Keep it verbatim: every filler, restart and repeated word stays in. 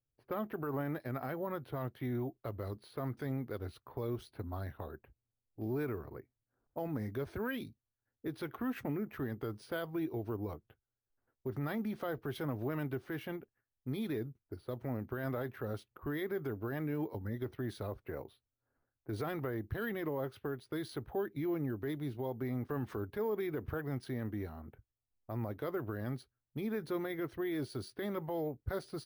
Doctor Berlin, and I want to talk to you about something that is close to my heart. Literally. omega three. It's a crucial nutrient that's sadly overlooked. With ninety-five percent of women deficient, Needed, the supplement brand I trust, created their brand new omega three soft gels. Designed by perinatal experts, they support you and your baby's well-being from fertility to pregnancy and beyond. Unlike other brands, Needed's omega three is sustainable, pesticide